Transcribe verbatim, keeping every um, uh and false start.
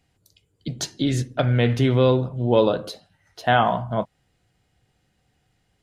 It is a medieval walled town.